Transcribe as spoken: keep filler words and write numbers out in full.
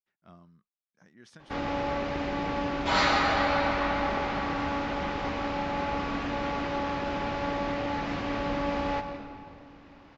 Um, you're essentially.